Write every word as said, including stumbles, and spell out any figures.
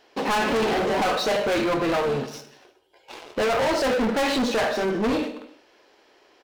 packing and to help separate your belongings. There are also compression straps underneath